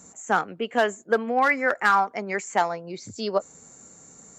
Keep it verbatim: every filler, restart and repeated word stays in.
some, because the more you're out and you're selling, you see what